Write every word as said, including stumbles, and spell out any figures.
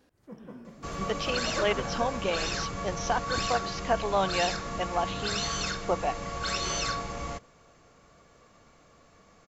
The team played its home games in Soccer Clubs Catalonia and Lachine, Quebec.